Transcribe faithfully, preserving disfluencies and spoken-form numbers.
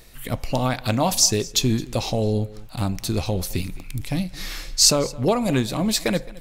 apply an offset to the whole um, to the whole thing. Okay, so what I'm going to do is I'm just going to